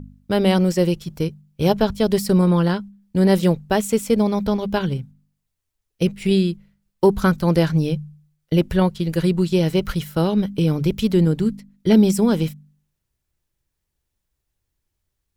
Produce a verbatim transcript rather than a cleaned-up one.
Ma mère nous avait quittés, et à partir de ce moment-là, nous n'avions pas cessé d'en entendre parler. Et puis, au printemps dernier, les plans qu'il gribouillait avaient pris forme, et en dépit de nos doutes, la maison avait